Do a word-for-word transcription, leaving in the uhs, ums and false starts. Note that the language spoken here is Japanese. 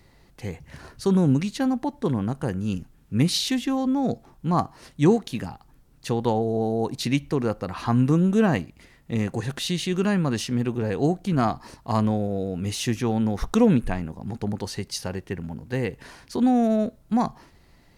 て、その麦茶のポットの中にメッシュ状の、まあ、容器がちょうどいちリットルだったら半分ぐらい、えー、ごひゃくシーシー ぐらいまで占めるぐらい大きな、あのー、メッシュ状の袋みたいのがもともと設置されているもので、そのまあ